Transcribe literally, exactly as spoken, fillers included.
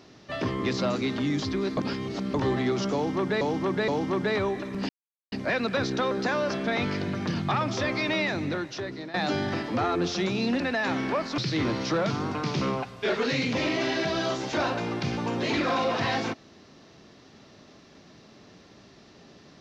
Guess I'll get used to it. A rodeo's called rodeo, rodeo, rodeo. And the best hotel is pink. I'm checking in, they're checking out. My machine in and out. What's the scene of truck? Beverly Hills truck. The hero has